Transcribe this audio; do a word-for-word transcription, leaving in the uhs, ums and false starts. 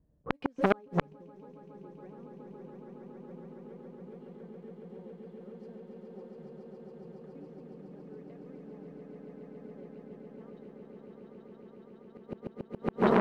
Quick as lightning.